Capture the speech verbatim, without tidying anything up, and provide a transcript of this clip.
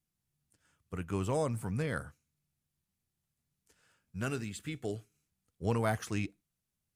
But it goes on from there. None of these people want to actually